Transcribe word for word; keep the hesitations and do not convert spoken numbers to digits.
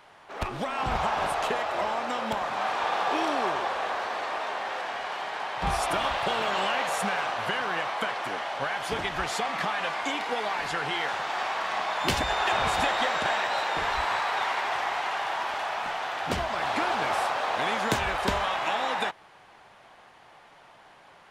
Roundhouse kick on the mark. Ooh. Stump puller leg snap. Very effective. Perhaps looking for some kind of equalizer here. Kendo stick impact. Oh, my goodness. And he's ready to throw out all the...